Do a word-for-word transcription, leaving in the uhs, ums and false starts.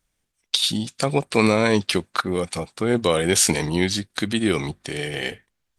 聞いたことない曲は、例えばあれですね、ミュージックビデオ見て、